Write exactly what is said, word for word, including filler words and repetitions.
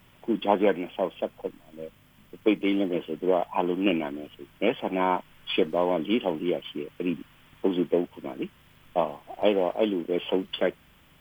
ခုကြားကြတဲ့ဆောက်ဆက်ခွန်မှာလည်းပိတ်သိမ်းနေမယ်ဆိုတော့အားလုံးနဲ့နာမယ်ဆိုမဲဆန္ဒရှင်ပေါင်းက၄ထောင်လေးရာရှိတယ်အဲ့ဒီပုံစုသုံးခုမှာလေအော်အဲ့တော့အဲ့လိုပဲဆုံးဖြတ်